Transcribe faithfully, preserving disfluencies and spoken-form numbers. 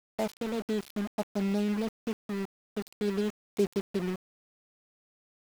special edition of the Nameless Reproof was released digitally.